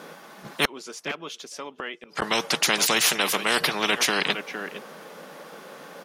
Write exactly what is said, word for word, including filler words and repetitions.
It was established to celebrate and promote the translation of American literature in